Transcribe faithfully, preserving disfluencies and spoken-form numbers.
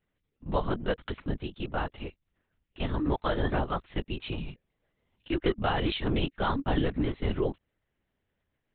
بہت بدقسمتی کی بات ہے کہ ہم مقررہ وقت سے پیچھے ہیں، کیونکہ بارش ہمیں کام پر لگنے سے روک